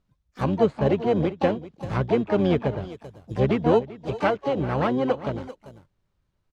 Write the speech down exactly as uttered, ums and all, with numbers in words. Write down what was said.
ᱟᱢ ᱫᱚ ᱥᱟᱹᱨᱤᱜᱮ ᱢᱤᱫᱴᱟᱝ ᱵᱷᱟᱜᱮᱢ ᱠᱟᱹᱢᱤ ᱟᱠᱟᱫᱟ। ᱜᱟᱹᱰᱤ ᱫᱚ ᱮᱠᱟᱞᱛᱮ ᱱᱟᱣᱟ ᱧᱮᱞᱚᱜ ᱠᱟᱱᱟ।